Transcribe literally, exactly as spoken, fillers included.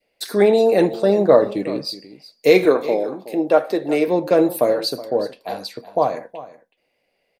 Screening and plane guard duties, Agerholm conducted naval gunfire support as required.